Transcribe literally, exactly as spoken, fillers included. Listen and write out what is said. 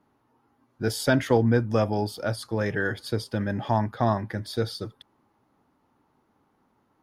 The central mid-levels escalator system in Hong Kong consists of